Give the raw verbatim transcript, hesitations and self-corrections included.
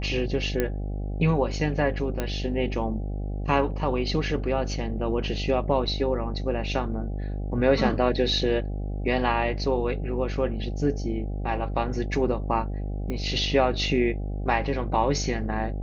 知，就是因为我现在住的是那种它它维修是不要钱的，我只需要报修然后就会来上门。我没有想到就是原来作为如果说你是自己买了房子住的话，你是需要去买这种保险来